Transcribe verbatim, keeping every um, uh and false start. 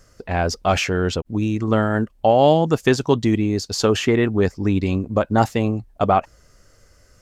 As ushers, we learned all the physical duties associated with leading, but nothing about